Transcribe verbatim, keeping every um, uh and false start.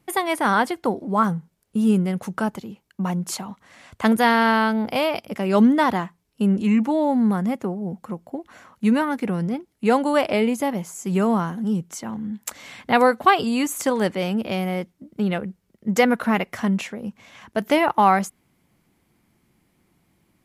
세상에서 아직도 왕이 있는 국가들이 많죠. 당장의 그러니까 옆 나라인 일본만 해도 그렇고 유명하기로는 영국의 엘리자베스 여왕이 있죠. Now we're quite used to living in a, you know, democratic country, but there are